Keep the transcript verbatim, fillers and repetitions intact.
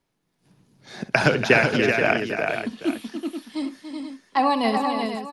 Oh, Jackie, Jackie, Jackie, Jackie. I want to.